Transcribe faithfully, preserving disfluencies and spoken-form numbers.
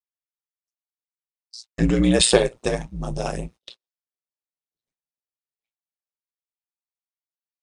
Nel duemilasette? Ma dai.